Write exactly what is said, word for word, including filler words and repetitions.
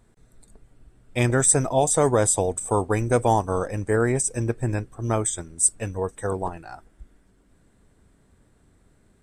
Anderson also wrestled for Ring of Honor and various independent promotions in North Carolina.